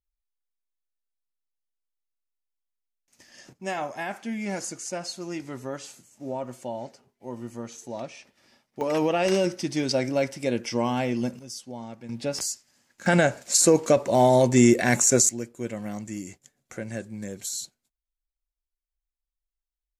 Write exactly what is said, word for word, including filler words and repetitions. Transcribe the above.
Now, after you have successfully reverse waterfalled or reverse flush, well, what I like to do is I like to get a dry lintless swab and just kind of soak up all the excess liquid around the printhead nibs.